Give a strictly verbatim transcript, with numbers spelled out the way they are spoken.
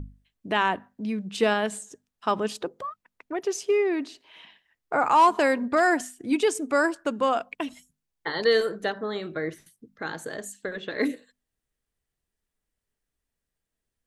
that you just published a book, which is huge, or authored, birth. You just birthed the book. Yeah, it is definitely a birth process for sure.